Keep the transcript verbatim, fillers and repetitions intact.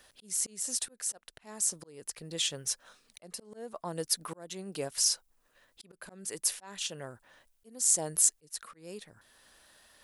he ceases to accept passively its conditions and to live on its grudging gifts. He becomes its fashioner, in a sense, its creator.